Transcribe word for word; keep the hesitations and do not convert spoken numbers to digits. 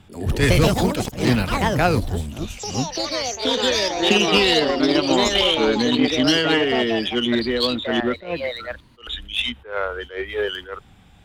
Ustedes dos juntos habían arrancado juntos, ¿no? Sí, sí, digamos, en el diecinueve yo lideré Avanza Libertad, que ganó la semillita de la idea de libertad.